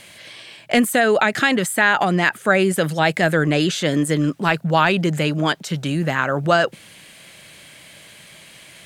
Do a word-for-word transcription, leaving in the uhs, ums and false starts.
And so I kind of sat on that phrase of like other nations and like, why did they want to do that or what?